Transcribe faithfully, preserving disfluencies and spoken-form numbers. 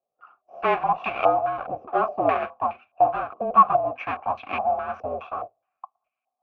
David Chicago is also active in the Oberhammer Chapel's organization.